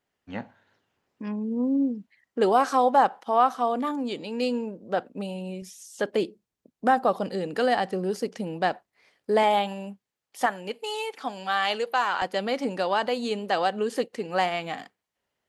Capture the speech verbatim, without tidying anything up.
เงี้ย อืม หรือว่าเขาแบบ เพราะว่าเขานั่งอยู่นิ่ง ๆ แบบมีสติมากกว่าคนอื่น ก็เลยอาจจะรู้สึกถึงแบบแรงสั่นนิด ๆ ของไม้หรือเปล่า? อาจจะไม่ถึงกับว่าได้ยิน แต่ว่ารู้สึกถึงแรงอะ